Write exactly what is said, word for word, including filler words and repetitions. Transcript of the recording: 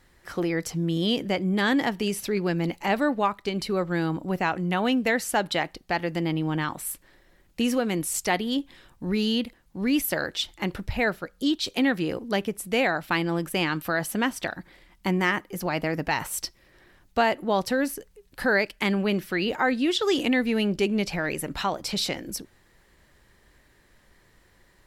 clear to me that none of these three women ever walked into a room without knowing their subject better than anyone else. These women study, read, research, and prepare for each interview like it's their final exam for a semester, and that is why they're the best. But Walters, Couric, and Winfrey are usually interviewing dignitaries and politicians.